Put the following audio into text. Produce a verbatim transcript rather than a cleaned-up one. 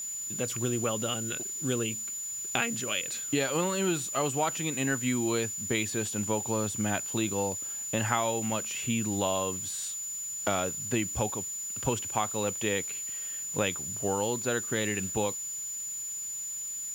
that's really well done. Really, I enjoy it. Yeah, well, it was. I was watching an interview with bassist and vocalist Matt Flegel, and how much he loves uh, the po- post-apocalyptic like worlds that are created in book.